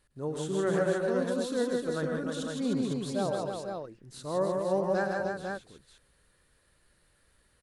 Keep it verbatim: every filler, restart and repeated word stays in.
No sooner had I closed the surface than I heard a scream from Sally, and sorrow all backwards.